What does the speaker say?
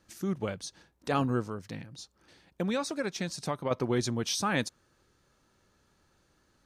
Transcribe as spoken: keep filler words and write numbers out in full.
food webs downriver of dams. And we also got a chance to talk about the ways in which science